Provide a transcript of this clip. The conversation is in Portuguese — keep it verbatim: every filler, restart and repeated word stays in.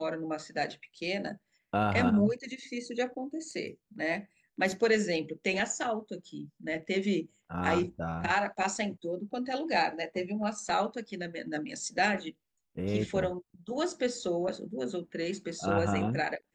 mora numa cidade pequena, é Aham. muito difícil de acontecer, né? Mas, por exemplo, tem assalto aqui, né? Teve, Ah, aí, tá. cara, passa em todo quanto é lugar, né? Teve um assalto aqui na minha, na minha cidade, que Eita. foram duas pessoas, duas ou três pessoas Aham. entraram.